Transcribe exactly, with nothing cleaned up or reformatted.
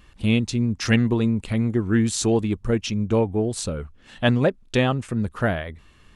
Panting, trembling kangaroo saw the approaching dog also, and leapt down from the crag.